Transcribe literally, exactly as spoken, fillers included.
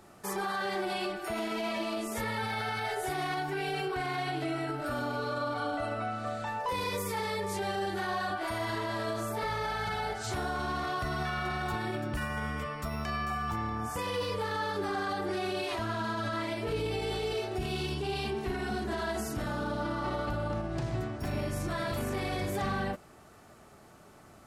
Smiling faces everywhere you go. Listen to the bells that chime. See the lovely ivy peeking through the snow. Christmas is our